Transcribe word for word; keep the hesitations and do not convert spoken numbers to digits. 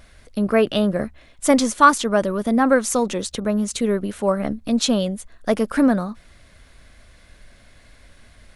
in great anger, sent his foster brother with a number of soldiers to bring his tutor before him, in chains, like a criminal.